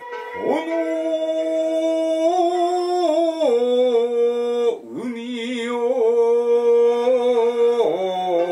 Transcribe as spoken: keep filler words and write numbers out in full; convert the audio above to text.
この海を